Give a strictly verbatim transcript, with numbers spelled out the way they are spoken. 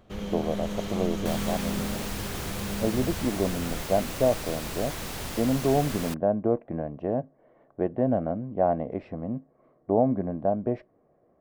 olarak hatırlayacağım. Evlilik yıl dönümümüzden iki hafta önce, benim doğum günümden dört gün önce ve Dena'nın yani eşimin doğum gününden beş